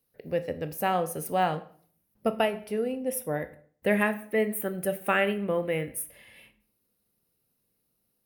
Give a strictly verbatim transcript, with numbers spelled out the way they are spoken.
within themselves as well. But by doing this work, there have been some defining moments